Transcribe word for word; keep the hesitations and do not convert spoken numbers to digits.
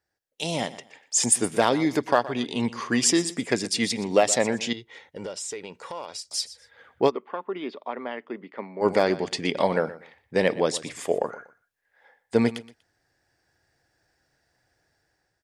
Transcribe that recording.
And since the value of the property increases because it's using less energy and thus saving costs, well, the property has automatically become more valuable to the owner than it was before. The me-